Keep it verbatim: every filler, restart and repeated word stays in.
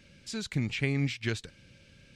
Can change just